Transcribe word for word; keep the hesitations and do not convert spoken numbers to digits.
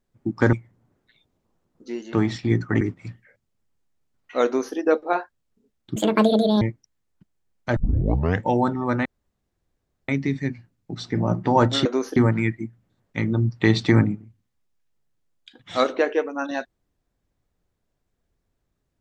Cooker, जी जी। तो इसलिए थोड़ी हुई थी। और दूसरी दफा? दूसरी दफा धीरे धीरे ओवन में बनाई थी, फिर उसके बाद तो अच्छी हम्म, दूसरी। बनी थी, एकदम टेस्टी बनी थी। और क्या क्या बनाने आता?